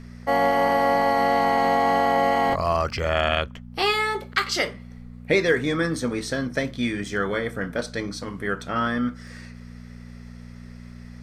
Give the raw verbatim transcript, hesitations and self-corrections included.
Project. And action. Hey there, humans, and we send thank yous your way for investing some of your time